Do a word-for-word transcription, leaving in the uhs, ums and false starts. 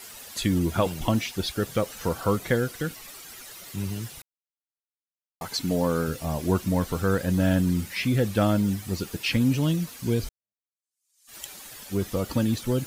to help mm. punch the script up for her character. Mm-hmm. More uh, work more for her, and then she had done, was it The Changeling with with uh, Clint Eastwood?